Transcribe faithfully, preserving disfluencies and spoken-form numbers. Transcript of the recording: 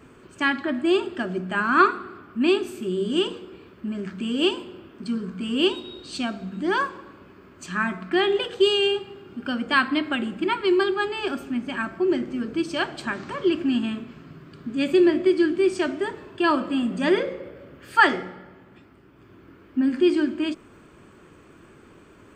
Start करते हैं। कविता में से मिलते जुलते शब्द छांट कर लिखिए। तो कविता आपने पढ़ी थी ना विमल बने, उसमें से आपको मिलते जुलते शब्द छांट कर लिखने हैं। जैसे मिलते जुलते शब्द क्या होते हैं? जल, फल। मिलते जुलते